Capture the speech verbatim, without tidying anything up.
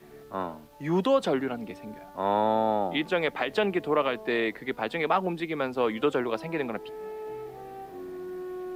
어. 유도 전류라는 게 생겨요. 어. 일종의 발전기 돌아갈 때 그게 발전기 막 움직이면서 유도 전류가 생기는 거랑 비...